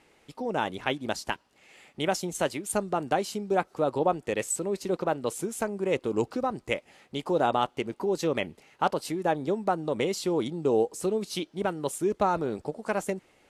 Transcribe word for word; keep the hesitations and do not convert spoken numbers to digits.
にコーナーに入りました。に馬審査じゅうさんばん大新ブラックはごばん手です。そのうちろくばんのスーサングレートろくばん手、にコーナー回って向こう正面、あと中段よんばんの名将印籠、そのうちにばんのスーパームーン、ここから先